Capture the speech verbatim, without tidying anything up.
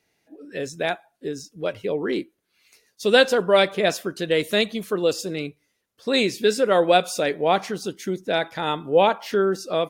as that is what he'll reap. So that's our broadcast for today. Thank you for listening. Please visit our website, watchers of truth dot com, watchers of